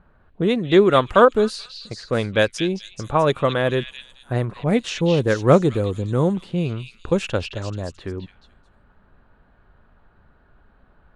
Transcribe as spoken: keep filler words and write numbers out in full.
"We didn't do it on purpose," exclaimed Betsy, and Polychrome added, "I am quite sure that Ruggedo, the Gnome King, pushed us down that tube."